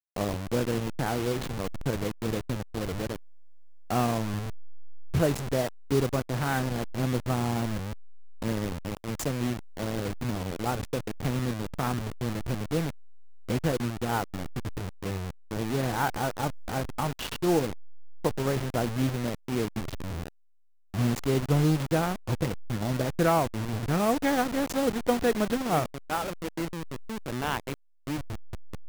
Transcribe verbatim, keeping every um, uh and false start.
um, whether in retaliation or because they feel they can afford a better um, places that did a bunch of hiring like Amazon and, and, and, and some of these, uh, you know, a lot of stuff that came in the time during the pandemic, they cut these jobs. And, and yeah, I, I, I, I'm sure corporations are using that field. You instead you're going to lose your job? Okay, come on back to the office. No, okay, I guess so. Just don't take my job. Not if it's or not.